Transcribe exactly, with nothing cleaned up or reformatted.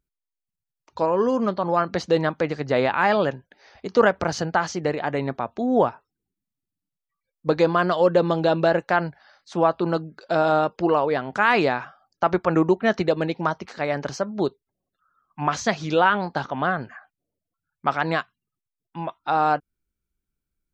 Kalau lu nonton One Piece dan nyampe ke Jaya Island, itu representasi dari adanya Papua. Bagaimana Oda menggambarkan suatu neg- uh, pulau yang kaya, tapi penduduknya tidak menikmati kekayaan tersebut. Emasnya hilang entah kemana. Makanya uh,